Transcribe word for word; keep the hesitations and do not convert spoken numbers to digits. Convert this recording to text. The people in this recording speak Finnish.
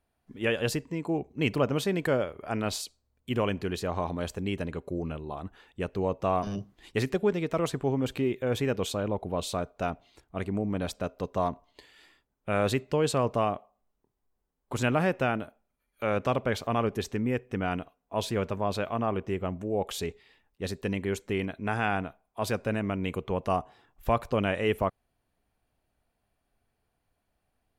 Ja, ja sitten niinku, niin, tulee tämmöisiä niinku N S-idolin tyylisiä hahmoja, ja sitten niitä niinku kuunnellaan. Ja, tuota, mm. ja sitten kuitenkin Tarkovski puhui myöskin siitä tuossa elokuvassa, että ainakin mun mielestä, että tota, sitten toisaalta, kun sinne lähdetään tarpeeksi analyyttisesti miettimään asioita vaan se analytiikan vuoksi, ja sitten niin justiin nähdään asiat enemmän niin tuota, faktoina ja ei-faktoina,